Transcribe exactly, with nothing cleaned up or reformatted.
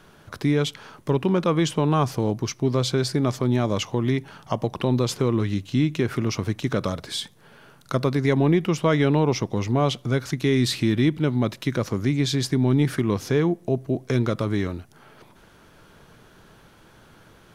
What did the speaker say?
Κτίας, προτού μεταβεί στον Άθο, όπου σπούδασε στην Αθωνιάδα Σχολή, αποκτώντας θεολογική και φιλοσοφική κατάρτιση. Κατά τη διαμονή του στο Άγιον Όρος ο Κοσμάς δέχθηκε ισχυρή πνευματική καθοδήγηση στη Μονή Φιλοθέου, όπου εγκαταβίωνε.